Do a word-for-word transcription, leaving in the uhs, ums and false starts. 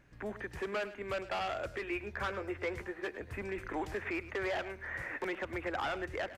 Buchte Zimmern, die man da belegen kann, und ich denke, das wird eine ziemlich große Fete werden, und ich habe mich an allem das erste